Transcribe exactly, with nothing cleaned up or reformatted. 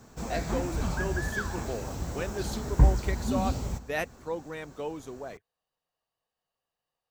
That goes until the Super Bowl. When the Super Bowl kicks off, that program goes away.